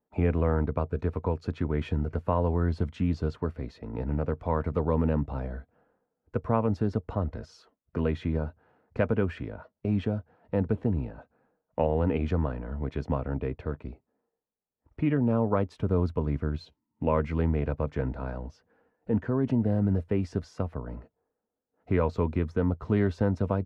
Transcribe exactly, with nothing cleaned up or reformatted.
He had learned about the difficult situation that the followers of Jesus were facing in another part of the Roman Empire, the provinces of Pontus, Galatia, Cappadocia, Asia, and Bithynia, all in Asia Minor, which is modern-day Turkey. Peter now writes to those believers, largely made up of Gentiles, encouraging them in the face of suffering. He also gives them a clear sense of identity.